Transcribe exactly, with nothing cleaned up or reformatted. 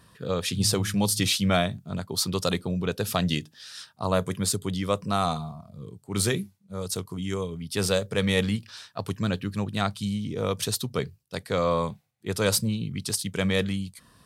Všichni se už moc těšíme, na kousem to tady, komu budete fandit. Ale pojďme se podívat na kurzy celkovýho vítěze Premier League a pojďme naťuknout nějaký přestupy. Tak je to jasný, vítězství Premier League